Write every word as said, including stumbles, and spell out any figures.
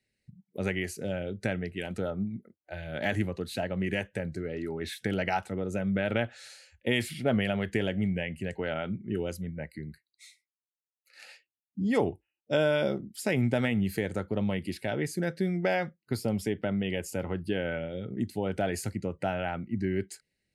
az egész termék iránt olyan elhivatottság, ami rettentően jó, és tényleg átragad az emberre, és remélem, hogy tényleg mindenkinek olyan jó ez, mint nekünk. Jó, szerintem ennyi fért akkor a mai kis kávészünetünkbe. Köszönöm szépen még egyszer, hogy itt voltál és szakítottál rám időt